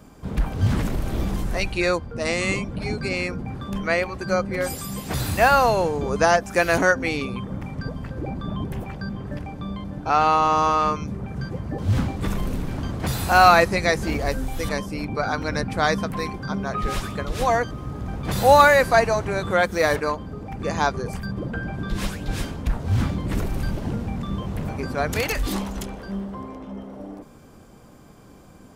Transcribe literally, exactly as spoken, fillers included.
Thank you. Thank you, game. Am I able to go up here? No! That's gonna hurt me. Um... Oh, I think I see. I think I see, but I'm gonna try something. I'm not sure if it's gonna work. Or if I don't do it correctly, I don't have this. Okay, so I made it.